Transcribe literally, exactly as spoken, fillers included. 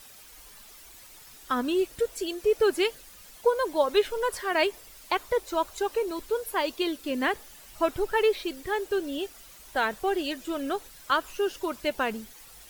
আমি একটু চিন্তিত যে কোনো গবেষণা ছাড়াই একটা চকচকে নতুন সাইকেল কেনার হঠকারী সিদ্ধান্ত নিয়ে তারপর এর জন্য আফসোস করতে পারি।